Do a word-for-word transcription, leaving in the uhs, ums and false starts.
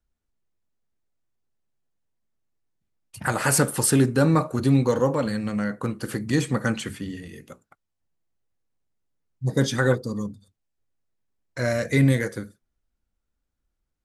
على حسب فصيلة دمك، ودي مجربة لأن أنا كنت في الجيش ما كانش فيه بقى. ما كانش حاجة بتقرب. آه، إيه نيجاتيف؟